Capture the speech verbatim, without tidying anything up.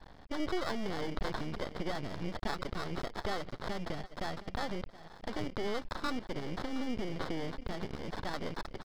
When two unknown persons get together and strike a concept delicate subject as studied, I think there is confidence and reason to see this prejudice studied.